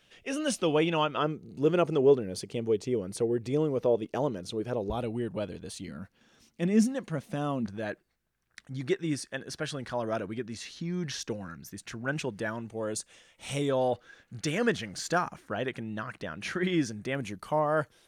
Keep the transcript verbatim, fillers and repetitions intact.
Isn't this the way, you know, I'm I'm living up in the wilderness at Camp Waitiu, and so we're dealing with all the elements, and we've had a lot of weird weather this year. And isn't it profound that you get these, and especially in Colorado, we get these huge storms, these torrential downpours, hail, damaging stuff, right? It can knock down trees and damage your car.